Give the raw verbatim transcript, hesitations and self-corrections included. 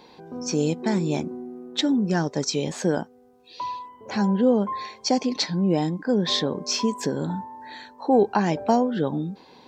皆扮演重要的角色。倘若家庭成员各守其责，互爱包容，